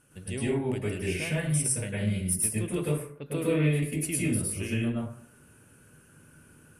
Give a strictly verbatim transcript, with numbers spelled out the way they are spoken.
делу поддержания и сохранения институтов, которые эффективно служили нам.